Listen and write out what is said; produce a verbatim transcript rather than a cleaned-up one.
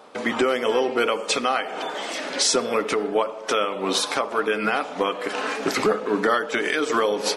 We'll be doing a little bit of tonight, similar to what uh, was covered in that book with regard to Israel's